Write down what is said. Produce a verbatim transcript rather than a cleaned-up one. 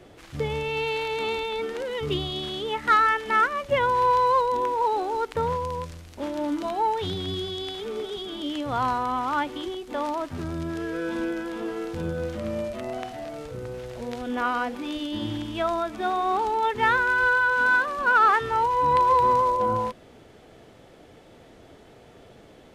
春的花よと思いは一つ、同じ夜空の